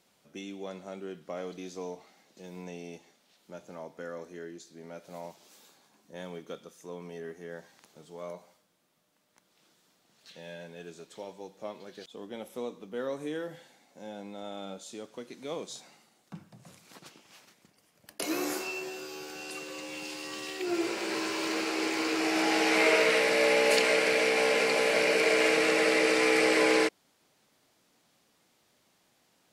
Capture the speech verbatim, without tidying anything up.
B one hundred biodiesel in the methanol barrel here. It used to be methanol. And we've got the flow meter here as well. And it is a twelve volt pump. Like I so we're going to fill up the barrel here and uh, see how quick it goes.